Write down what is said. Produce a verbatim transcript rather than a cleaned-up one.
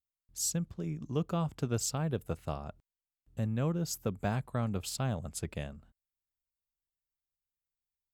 Simply look off to the side of the thought and notice the background of silence again.